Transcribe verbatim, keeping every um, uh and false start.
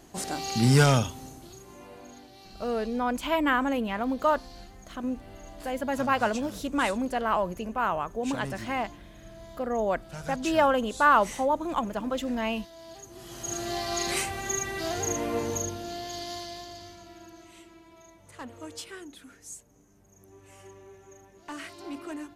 มีอ่ะเออนอนแช่น้ำอะไรเงี้ยแล้วมึงก็ทำใจสบายๆก่อนแล้วมึงก็คิดใหม่ว่ามึงจะลาออกจริงเปล่าอ่ะกูว่ามึงอาจจะแค่โกรธแป๊บเดียวอะไรอย่างงี้เปล่าเพราะว่าเพิ่งออกมาจากห้องประชุมไงتنها چند روز عهد میکنم